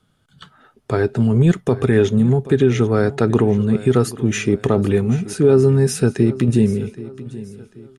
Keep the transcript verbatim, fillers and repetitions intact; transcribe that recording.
Поэтому мир по-прежнему переживает огромные и растущие проблемы, связанные с этой эпидемией.